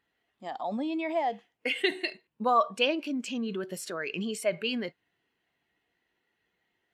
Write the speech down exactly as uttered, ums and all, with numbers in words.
Yeah, only in your head. Well, Dan continued with the story, and he said being the